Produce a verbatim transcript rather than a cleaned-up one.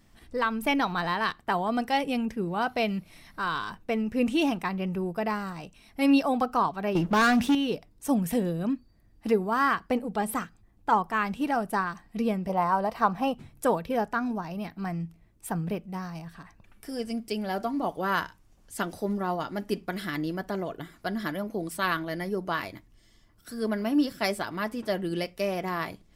ล้ำเส้นออกมาแล้วล่ะแต่ว่ามันก็ยังถือว่าเป็นอ่าเป็นพื้นที่แห่งการเรียนรู้ก็ได้มันมีองค์ประกอบอะไรอีกบ้างที่ส่งเสริมหรือว่าเป็นอุปสรรคต่อการที่เราจะเรียนไปแล้วและทำให้โจทย์ที่เราตั้งไว้เนี่ยมันสำเร็จได้อะค่ะคือจริงๆแล้วต้องบอกว่าสังคมเราอ่ะมันติดปัญหานี้มาตลอดนะปัญหาเรื่องโครงสร้างและนโยบายนะคือมันไม่มีใครสามารถที่จะรื้อและแก้ได้